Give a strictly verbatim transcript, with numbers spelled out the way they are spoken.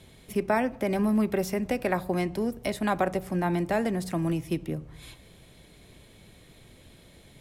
municipal tenemos muy presente que la juventud es una parte fundamental de nuestro municipio.